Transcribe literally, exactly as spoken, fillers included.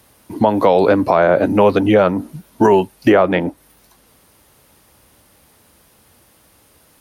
Mongol Empire and northern Yuan ruled Liaoning.